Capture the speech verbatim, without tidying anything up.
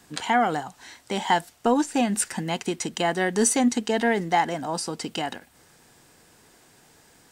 parallel. They have both ends connected together, this end together and that end also together.